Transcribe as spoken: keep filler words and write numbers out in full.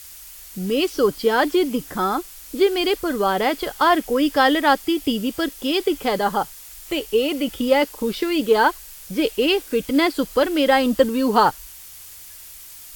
में सोचेआ जे दिक्खां जे मेरे परोआरै च हर कोई कल्ल राती टीवी पर केह् दिक्खै दा हा ते एह् दिक्खियै खुश होई गेआ जे एह् फिटनैस्स उप्पर मेरा इंटरव्यू हा।